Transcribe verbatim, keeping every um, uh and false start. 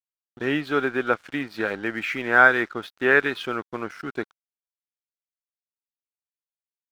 Le isole della Frisia e le vicine aree costiere sono conosciute